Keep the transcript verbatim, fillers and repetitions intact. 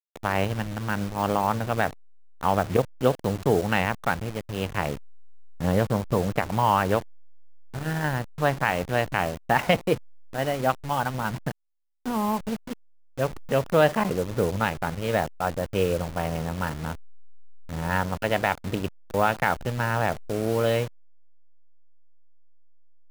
ไฟให้มันน้ำมันพอร้อนแล้วก็แบบเอาแบบยกยกสูงสูงหน่อยครับก่อนที่จะเทไข่ยกสูงสูงจากหม้อยกอ่าถ้วยไข่ถ้วยไข่ใช่ไม่ได้ยกหม้อน้ำมันยกยกถ้วยไข่สูงสูงหน่อยก่อนที่แบบเราจะเทลงไปในน้ำมันเนาะอ่ามันก็จะแบบบีบตัวกลับขึ้นมาแบบฟูเลย